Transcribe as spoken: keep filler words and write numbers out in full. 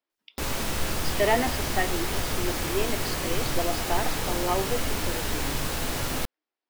Serà necessari el sotmetiment exprés de les parts al laude confegocial.